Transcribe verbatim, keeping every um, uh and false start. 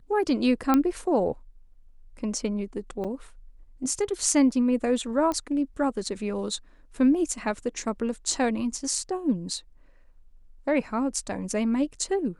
"Why didn't you come before?" continued the dwarf, "instead of sending me those rascally brothers of yours, for me to have the trouble of turning into stones? Very hard stones they make too."